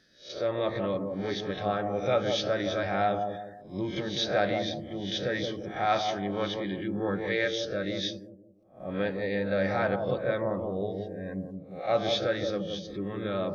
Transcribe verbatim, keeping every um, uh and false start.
So I'm not going to waste my time with other studies I have, Lutheran studies, doing studies with the pastor, and he wants me to do more advanced studies. Um, and, and I had to put them on hold, and other studies I was doing, uh,